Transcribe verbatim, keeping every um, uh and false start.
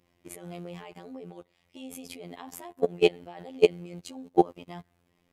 Giờ ngày mười hai tháng mười một khi di chuyển áp sát vùng biển và đất liền miền Trung của Việt Nam.